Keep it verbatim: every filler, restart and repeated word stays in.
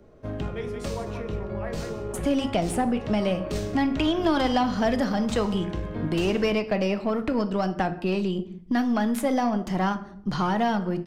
ಇಲ್ಲಿ ಕೆಲಸ ಬಿಟ್ಮೇಲೆ ನನ್ನ ಟೀಮ್ನವರೆಲ್ಲ ಹರಿದು ಹಂಚೋಗಿ ಬೇರೆ ಬೇರೆ ಕಡೆ ಹೊರಟು ಹೋದ್ರು ಅಂತ ಕೇಳಿ ನಂಗೆ ಮನಸ್ಸೆಲ್ಲ ಒಂಥರ ಭಾರ ಆಗೋಯ್ತು.